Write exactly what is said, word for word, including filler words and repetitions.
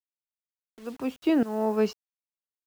запусти новости